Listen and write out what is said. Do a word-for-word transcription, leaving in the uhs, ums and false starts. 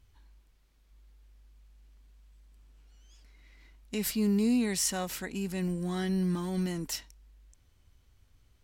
If you knew yourself for even one moment,